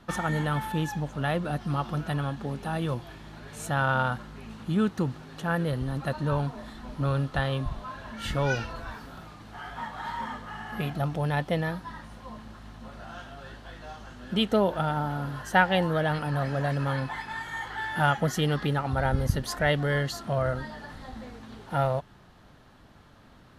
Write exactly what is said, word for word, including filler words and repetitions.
sa kanilang Facebook Live at mapunta naman po tayo sa YouTube channel ng Tatlong Noontime Show. Wait lang po natin ha. Dito uh, sa akin walang ano, wala namang uh, kung sino pinakamaraming subscribers or uh,